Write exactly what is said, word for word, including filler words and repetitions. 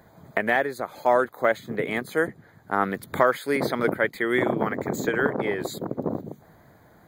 And that is a hard question to answer. Um, it's partially some of the criteria we want to consider is